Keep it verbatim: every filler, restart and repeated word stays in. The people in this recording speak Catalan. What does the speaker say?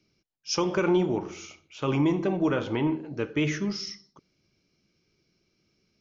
Són carnívors: s'alimenten voraçment de peixos, crustacis i algues.